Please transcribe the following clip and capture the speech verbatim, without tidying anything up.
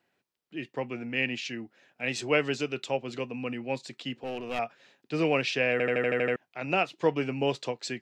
is probably the main issue. And it's whoever is at the top has got the money, wants to keep hold of that, doesn't want to share it. And that's probably the most toxic